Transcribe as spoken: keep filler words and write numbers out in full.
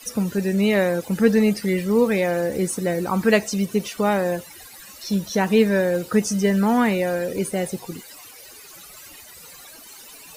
qu'on peut donner, euh, qu'on peut donner tous les jours, et, euh, et c'est la, un peu l'activité de choix euh, qui, qui arrive euh, quotidiennement, et, euh, et c'est assez cool.